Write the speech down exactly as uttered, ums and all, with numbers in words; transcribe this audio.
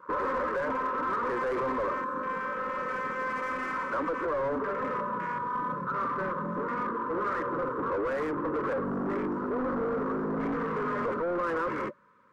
Then, is a gondola. Number twelve. Away from the rest. The full lineup.